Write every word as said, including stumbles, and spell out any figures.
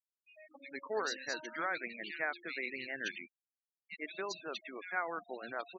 The chorus has a driving and captivating energy. It builds up to a powerful enough